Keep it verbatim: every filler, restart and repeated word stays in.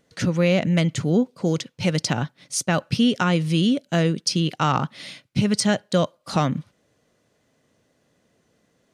career mentor called Pivoter, spelled P I V O T R, pivoter dot com.